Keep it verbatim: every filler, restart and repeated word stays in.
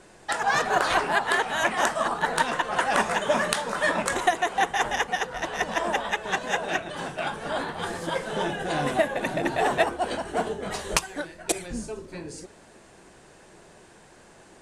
It was something